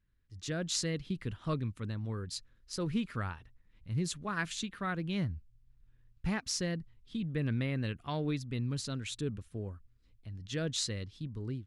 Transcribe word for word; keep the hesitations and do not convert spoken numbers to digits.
The judge said he could hug him for them words, so he cried, and his wife, she cried again. Pap said he'd been a man that had always been misunderstood before, and the judge said he believed